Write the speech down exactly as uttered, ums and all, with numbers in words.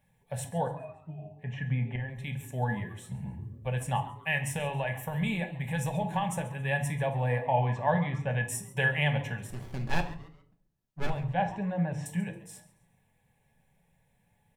a sport, it should be a guaranteed four years, but it's not. And so, like, for me, because the whole concept of the N C double A always argues that it's they're amateurs, and that will invest in them as students.